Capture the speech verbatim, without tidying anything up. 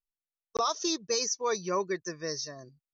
Fluffy Baseball Yogurt Division